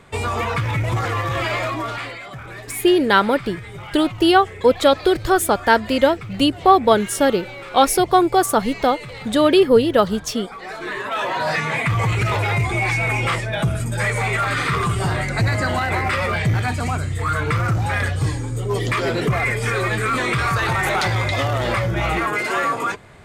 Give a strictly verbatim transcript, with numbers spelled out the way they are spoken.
C ନାମଟି ତୃତୀୟ ଓ ଚତୁର୍ଥ ଶତାବ୍ଦୀର ଦୀପ ବଂଶରେ ଅଶୋକଙ୍କ ସହିତ ଯୋଡ଼ି ହୋଇ ରହିଛି ।